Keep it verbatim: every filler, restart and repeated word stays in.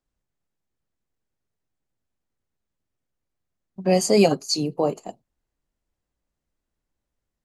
我觉得是有机会的。